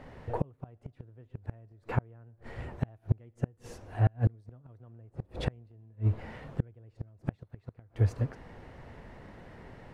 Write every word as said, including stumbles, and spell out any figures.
qualified teacher of the visually impaired, who's Carrie Ann uh, from Gateshead, uh, and was not, I was nominated for changing the, the regulation around special facial characteristics.